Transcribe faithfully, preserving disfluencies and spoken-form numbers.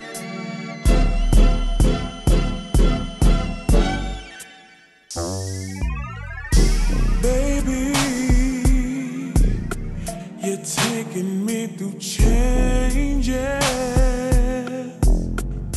Baby, you're taking me through changes.